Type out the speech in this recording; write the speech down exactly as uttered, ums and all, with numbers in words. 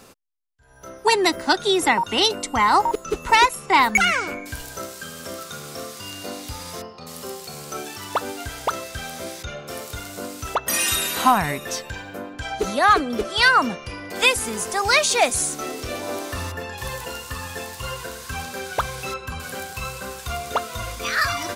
When the cookies are baked well, press them. Heart. Yum, yum! This is delicious!